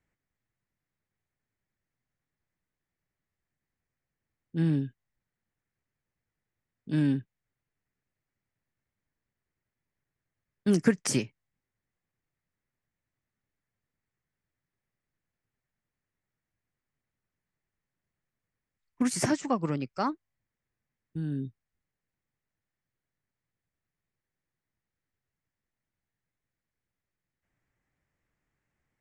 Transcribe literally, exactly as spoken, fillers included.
음. 음. 음, 그렇지. 그렇지. 사주가 그러니까. 음.